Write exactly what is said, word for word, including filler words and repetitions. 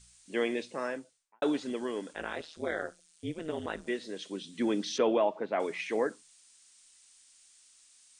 during this time, I was in the room, and I swear, even though my business was doing so well because I was short,